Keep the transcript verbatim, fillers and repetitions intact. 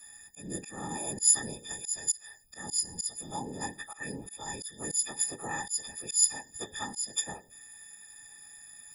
In the dry and sunny places, dozens of long-legged crane flies whizzed off the grass at every step the passage took.